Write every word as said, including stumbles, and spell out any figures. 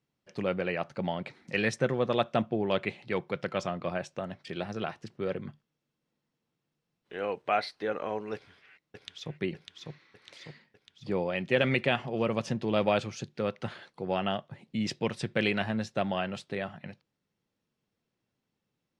tulee vielä jatkamaankin. Ellei sitten ruveta laittamaan puullaakin joukkuetta kasaan kahdestaan, niin sillähän se lähtisi pyörimään. Joo, Bastion only. Sopii, sopii, sopii. Joo, en tiedä mikä Overwatchin tulevaisuus sitten on, että kovana e-sportsipelinähän ne sitä mainosti ja en